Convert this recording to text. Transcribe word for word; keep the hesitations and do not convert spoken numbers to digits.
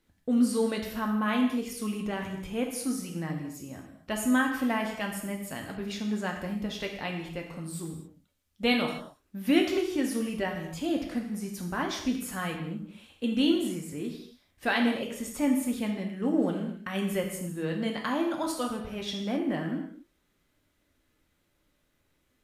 um somit vermeintlich Solidarität zu signalisieren. Das mag vielleicht ganz nett sein, aber wie schon gesagt, dahinter steckt eigentlich der Konsum. Dennoch, wirkliche Solidarität könnten Sie zum Beispiel zeigen, indem Sie sich für einen existenzsichernden Lohn einsetzen würden in allen osteuropäischen Ländern,